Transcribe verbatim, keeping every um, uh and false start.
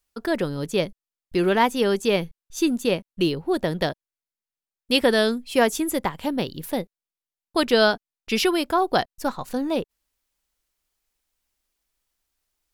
各种邮件，比如垃圾邮件、信件、礼物等等。你可能需要亲自打开每一份，或者只是为高管做好分类。